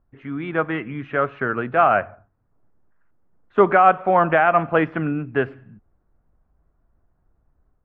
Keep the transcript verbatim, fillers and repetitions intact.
If you eat of it, you shall surely die. So God formed Adam, placed him in this